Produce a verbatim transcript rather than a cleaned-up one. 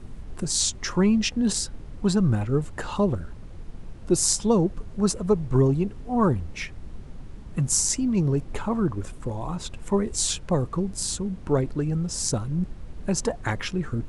The strangeness was a matter of color. The slope was of a brilliant orange, and seemingly covered with frost, for it sparkled so brightly in the sun as to actually hurt